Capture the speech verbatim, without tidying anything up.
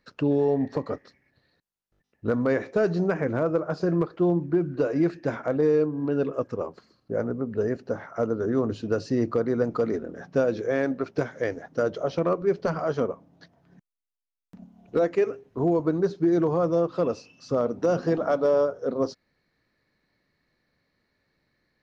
مكتوم فقط. لما يحتاج النحل هذا العسل المكتوم بيبدأ يفتح عليه من الأطراف، يعني بيبدأ يفتح على العيون السداسية قليلا قليلا، يحتاج عين بيفتح عين، يحتاج عشرة بيفتح عشرة. لكن هو بالنسبة له هذا خلص صار داخل على الرسم.